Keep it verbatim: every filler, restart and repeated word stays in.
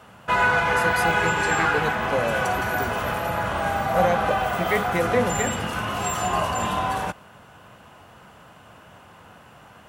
सब सुनकर मुझे भी बहुत। और आप क्रिकेट खेलते हो क्या?